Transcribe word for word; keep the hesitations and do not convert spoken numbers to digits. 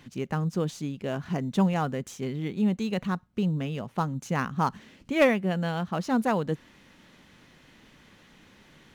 也当作是一个很重要的节日，因为第一个它并没有放假哈，第二个呢好像在我的